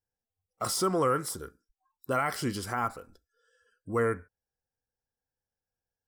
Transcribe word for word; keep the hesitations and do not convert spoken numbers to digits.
a similar incident that actually just happened where